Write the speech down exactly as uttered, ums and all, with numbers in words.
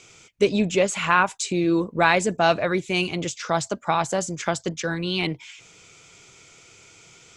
that you just have to rise above everything and just trust the process and trust the journey. And